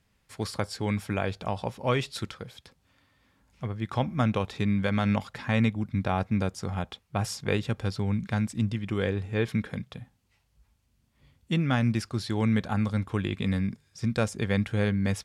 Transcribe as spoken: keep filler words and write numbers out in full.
Frustration vielleicht auch auf euch zutrifft. Aber wie kommt man dorthin, wenn man noch keine guten Daten dazu hat, was welcher Person ganz individuell helfen könnte? In meinen Diskussionen mit anderen KollegInnen sind das eventuell messbare